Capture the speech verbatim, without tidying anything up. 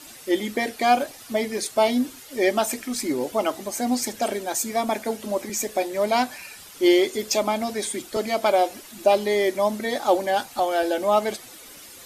El Hipercar Made in Spain eh, más exclusivo. Bueno, como sabemos, esta renacida marca automotriz española eh, echa mano de su historia para darle nombre a, una, a una, la nueva versión